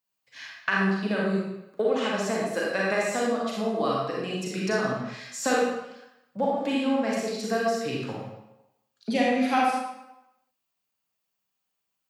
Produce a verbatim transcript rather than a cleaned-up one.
And, you know, we all have a sense that, that there's so much more work that needs to be done. So what would be your message to those people? Yeah, we have